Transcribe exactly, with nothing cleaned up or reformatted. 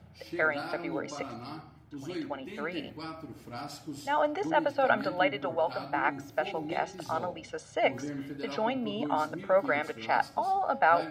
airing February sixteenth, twenty twenty-three. Now, in this episode, I'm delighted to welcome back special guest Annalisa Six to join me on the program to chat all about